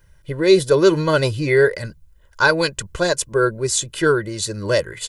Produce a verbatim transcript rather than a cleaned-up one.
He raised a little money here, and I went to Plattsburgh with securities and letters.